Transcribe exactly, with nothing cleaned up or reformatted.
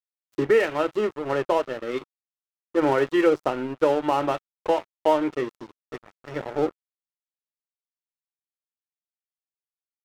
慈悲仁愛天父，我哋多謝你，因為我哋知道神造萬物各按其時，你好。